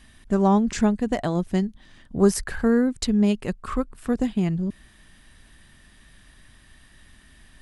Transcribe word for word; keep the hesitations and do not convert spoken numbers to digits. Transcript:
The long trunk of the elephant was curved to make a crook for the handle.